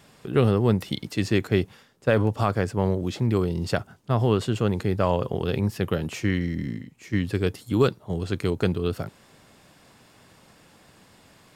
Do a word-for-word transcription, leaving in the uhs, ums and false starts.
任何的问题其实也可以在 Apple Podcast 帮我们五星留言一下，那或者是说你可以到我的 Instagram 去去这个提问，或者是给我更多的反馈。